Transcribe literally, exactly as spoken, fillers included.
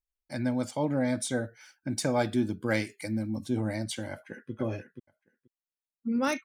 and then withhold her answer until I do the break, and then we'll do her answer after it. But go ahead. My